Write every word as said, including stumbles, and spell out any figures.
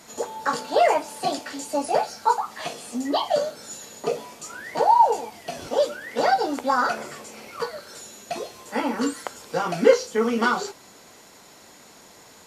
A pair of safety scissors. Oh, snippy. Oh, big building blocks. And the mystery mouse.